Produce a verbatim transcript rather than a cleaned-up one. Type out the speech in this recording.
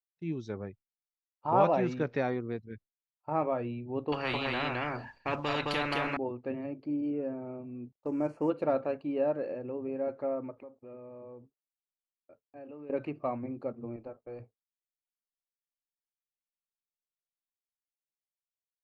Use है भाई। हाँ बहुत यूज भाई। करते हैं आयुर्वेद में। हाँ भाई वो तो है तो ही है ना। ही ना। अब अब क्या क्या नाम। बोलते हैं कि अम, तो मैं सोच रहा था कि यार एलोवेरा का मतलब अ, एलोवेरा की फार्मिंग कर लूँ इधर पे।